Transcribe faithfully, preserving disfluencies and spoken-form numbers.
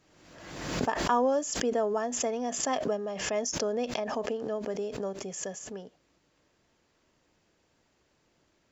But I will be the one standing aside when my friends donate and hoping nobody notices me.